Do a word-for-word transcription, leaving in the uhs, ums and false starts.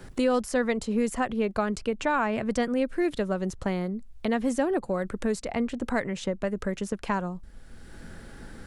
The old servant to whose hut he had gone to get dry evidently approved of Levin's plan, and of his own accord proposed to enter the partnership by the purchase of cattle.